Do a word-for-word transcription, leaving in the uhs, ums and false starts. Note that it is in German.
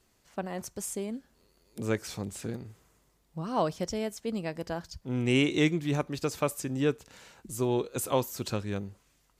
Von eins bis zehn? sechs von zehn. Wow, ich hätte jetzt weniger gedacht. Nee, irgendwie hat mich das fasziniert, so es auszutarieren.